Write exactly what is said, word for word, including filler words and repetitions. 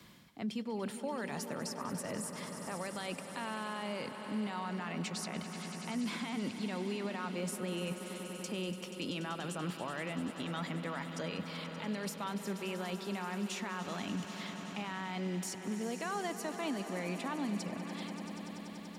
And people would forward us the responses that were like, uh, no, I'm not interested. And then, you know, we would obviously take the email that was on the forward and email him directly. And the response would be like, you know, I'm traveling. And we'd be like, oh, that's so funny. Like, where are you traveling to?